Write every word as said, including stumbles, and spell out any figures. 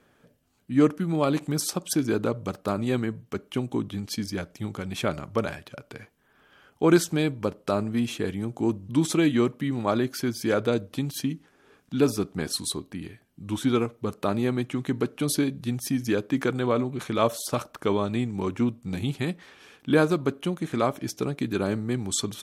یورپی ممالک میں سب سے زیادہ برطانیہ میں بچوں کو جنسی زیادتیوں کا نشانہ بنایا جاتا ہے، اور اس میں برطانوی شہریوں کو دوسرے یورپی ممالک سے زیادہ جنسی لذت محسوس ہوتی ہے۔ دوسری طرف برطانیہ میں چونکہ بچوں سے جنسی زیادتی کرنے والوں کے خلاف سخت قوانین موجود نہیں ہیں، لہذا بچوں کے خلاف اس طرح کے جرائم میں مسلسل